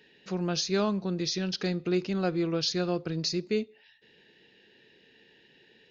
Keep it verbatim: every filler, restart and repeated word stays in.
informació en condicions que impliquin la violació del principi